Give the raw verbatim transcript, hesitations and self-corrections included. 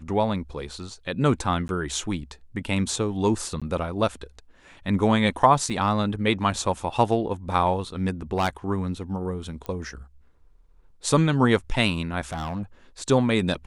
dwelling places, at no time very sweet, became so loathsome that I left it, and going across the island made myself a hovel of boughs amid the black ruins of Moreau's enclosure. Some memory of pain, I found, still made that